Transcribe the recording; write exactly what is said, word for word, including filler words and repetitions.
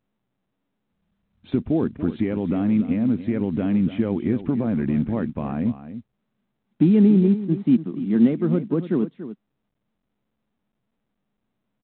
Support for Seattle Dining and the Seattle Dining Show is provided in part by B and E Meats and Seafood, your neighborhood butcher with